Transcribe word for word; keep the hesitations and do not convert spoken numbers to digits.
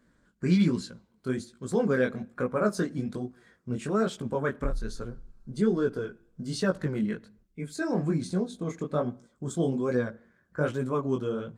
появился. То есть, условно говоря, корпорация Intel начала штамповать процессоры, делала это десятками лет. И в целом выяснилось то, что там, условно говоря, каждые два года